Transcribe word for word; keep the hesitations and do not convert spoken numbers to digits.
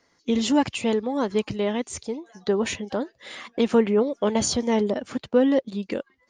Il joue actuellement avec les Redskins de Washington, évoluant en National Football League.